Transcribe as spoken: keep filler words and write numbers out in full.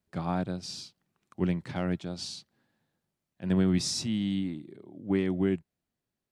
guide us, will encourage us. And then when we see where we're